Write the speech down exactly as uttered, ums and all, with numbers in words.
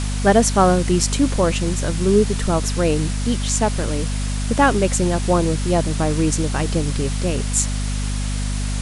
Let us follow these two portions of Louis the twelfth's reign, each separately, without mixing up one with the other by reason of identity of dates.